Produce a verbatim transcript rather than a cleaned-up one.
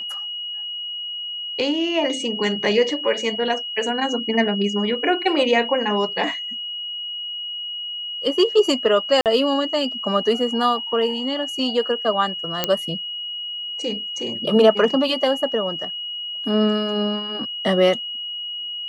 Y el cincuenta y ocho por ciento de las personas opinan lo mismo. Yo creo que me iría con la otra. Es difícil, pero claro, hay un momento en el que como tú dices, no, por el dinero sí, yo creo que aguanto, ¿no? Algo así. Sí, sí. Mira, por ejemplo, yo te hago esta pregunta. Mm, a ver,